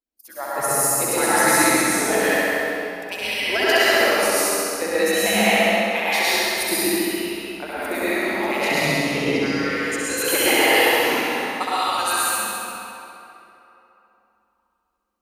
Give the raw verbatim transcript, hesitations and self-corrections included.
throughout this entire series. And let's suppose that this cat actually used to be a completely complicated kid. This cat